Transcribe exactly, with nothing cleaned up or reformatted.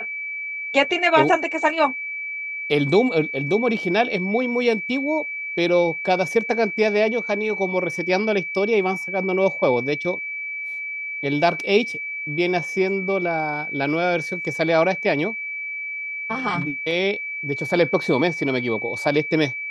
Ya tiene bastante que salió. El Doom, el, el Doom original es muy, muy antiguo, pero cada cierta cantidad de años han ido como reseteando la historia y van sacando nuevos juegos. De hecho, el Dark Age viene haciendo la, la nueva versión que sale ahora este año. Ajá. De, de hecho, sale el próximo mes, si no me equivoco, o sale este mes.